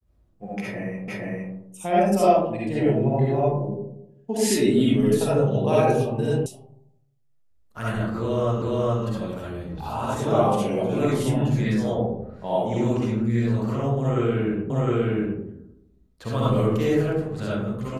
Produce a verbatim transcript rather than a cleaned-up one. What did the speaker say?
오케이, 오케이. 살짝 느낌이 엉망기도 하고. 혹시 이 물차는 어gar에 닿는? 아니야, 그건 그건 정확히 설명해 줄 수 있어. 아, 그건 알려줄래? 이거 기본 중에서 어, 이거 기본 중에서 그런 거를 거를 정말 넓게 살펴보자면 그런